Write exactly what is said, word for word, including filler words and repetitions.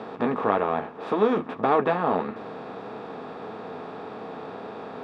Then cried I, Salute! Bow down!